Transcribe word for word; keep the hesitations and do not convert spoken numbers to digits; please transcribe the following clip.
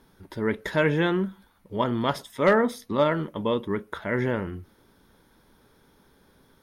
The recursion. One must first learn about recursion.